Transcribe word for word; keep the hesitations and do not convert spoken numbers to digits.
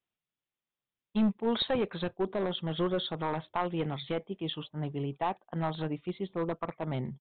Impulsa i executa les mesures sobre l'estalvi energètic i sostenibilitat en els edificis del Departament.